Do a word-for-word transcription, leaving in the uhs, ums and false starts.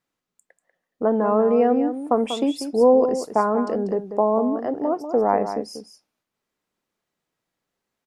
Linoleum from sheep's wool is found in lip balm and moisturizers.